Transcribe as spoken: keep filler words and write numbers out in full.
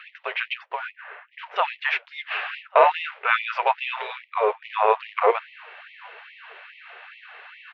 takže ti úplně docela těžký, ale je realizovaný a, a vyhledaný.